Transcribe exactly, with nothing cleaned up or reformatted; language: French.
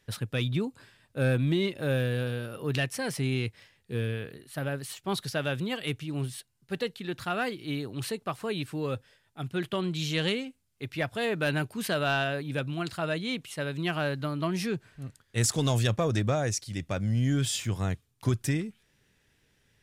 ça serait pas idiot. Euh, mais euh, au-delà de ça, c'est, euh, ça va, je pense que ça va venir. Et puis, on, peut-être qu'il le travaille et on sait que parfois, il faut un peu le temps de digérer. Et puis après, bah, d'un coup, ça va, il va moins le travailler et puis ça va venir dans, dans le jeu. Est-ce qu'on n'en vient pas au débat ? Est-ce qu'il n'est pas mieux sur un côté ?